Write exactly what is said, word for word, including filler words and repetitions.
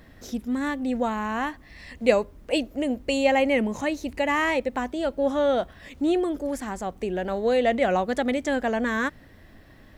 คิดมากดีวะเดี๋ยวอีกหนึ่งปีอะไรเนี่ยมึงค่อยคิดก็ได้ไปปาร์ตี้กับกูเหอะนี่มึงกูสาสอบติดแล้วนะเว้ยแล้วเดี๋ยวเราก็จะไม่ได้เจอกันแล้วนะ